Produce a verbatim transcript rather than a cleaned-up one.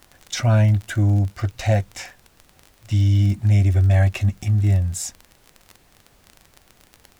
trying to protect the Native American Indians